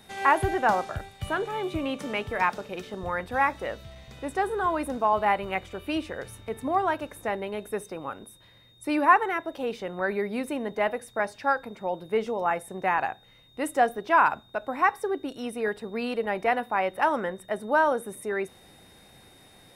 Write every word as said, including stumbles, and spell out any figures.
As a developer, sometimes you need to make your application more interactive. This doesn't always involve adding extra features. It's more like extending existing ones. So you have an application where you're using the DevExpress chart control to visualize some data. This does the job, but perhaps it would be easier to read and identify its elements as well as the series